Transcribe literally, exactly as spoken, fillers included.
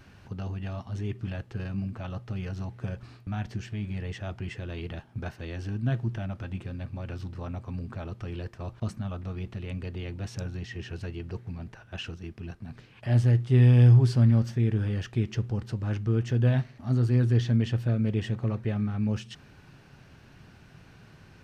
oda, hogy az épület munkálatai azok március végére és április elejére befejeződnek, utána pedig jönnek majd az udvarnak a munkálata, illetve a használatba vételi engedélyek beszerzése és az egyéb dokumentálása az épületnek. Ez egy huszonnyolc férőhelyes, két csoportszobás bölcsöde. Az az érzésem és a felmérések alapján már most